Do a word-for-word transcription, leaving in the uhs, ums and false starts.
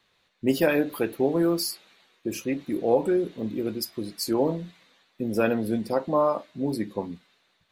Michael Praetorius beschrieb die Orgel und ihre Disposition in seinem Syntagma musicum.